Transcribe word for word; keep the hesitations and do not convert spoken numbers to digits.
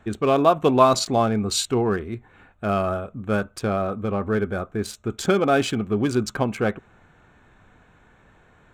is, but I love the last line in the story uh, that uh, that I've read about this. The termination of the Wizards contract